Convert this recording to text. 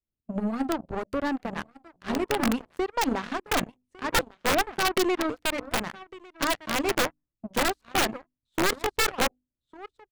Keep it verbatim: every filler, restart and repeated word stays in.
ᱱᱚᱣᱟ ᱫᱚ ᱵᱚᱛᱚᱨᱟᱱ ᱠᱟᱱᱟ ᱾ ᱟᱞᱮ ᱫᱚ ᱢᱤᱫ ᱥᱮᱨᱢᱟ ᱞᱟᱦᱟ ᱠᱷᱚᱱ ᱟᱹᱰᱤ ᱠᱚᱢ ᱠᱟᱹᱣᱰᱤ ᱞᱮ ᱨᱳᱡᱽᱜᱟᱨᱮᱫ ᱠᱟᱱᱟ ᱟᱨ ᱟᱞᱮ ᱫᱚ ᱡᱚᱥ ᱠᱷᱚᱱ ᱥᱩᱨ ᱥᱩᱯᱩᱨ